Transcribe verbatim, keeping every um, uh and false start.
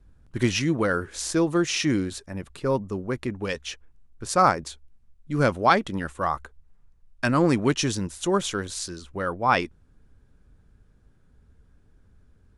because you wear silver shoes and have killed the wicked witch. Besides, you have white in your frock, and only witches and sorceresses wear white.